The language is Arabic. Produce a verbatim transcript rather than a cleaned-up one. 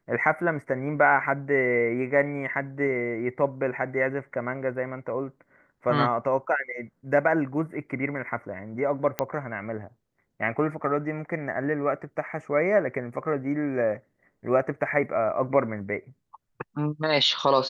الحفلة مستنيين بقى حد يغني، حد يطبل، حد يعزف كمانجا زي ما انت قلت. مم. فانا اتوقع ان ده بقى الجزء الكبير من الحفلة، يعني دي اكبر فقرة هنعملها. يعني كل الفقرات دي ممكن نقلل الوقت بتاعها شوية، لكن الفقرة دي ال- الوقت بتاعها يبقى اكبر من الباقي. ماشي خلاص.